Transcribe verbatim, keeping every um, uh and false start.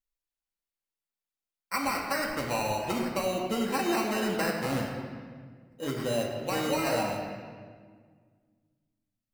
I'm like, first of all, he stole food. How y'all name back then? Is that, like, what?